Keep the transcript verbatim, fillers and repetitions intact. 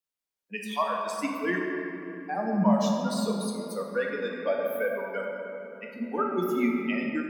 And it's hard to see clearly. Allen Marshall and Associates are regulated by the federal government and can work with you and your